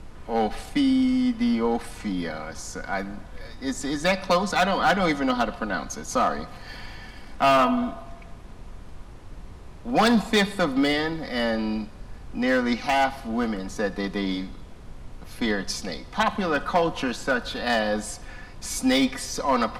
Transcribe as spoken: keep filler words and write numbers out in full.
Ophidiophilus. I, is is that close? I don't I don't even know how to pronounce it. Sorry. Um, one fifth of men and nearly half women said that they feared snake. Popular culture such as snakes on a